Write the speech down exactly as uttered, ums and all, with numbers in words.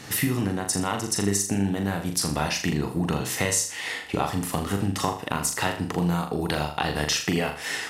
Führende Nationalsozialisten, Männer wie zum Beispiel Rudolf Hess, Joachim von Ribbentrop, Ernst Kaltenbrunner oder Albert Speer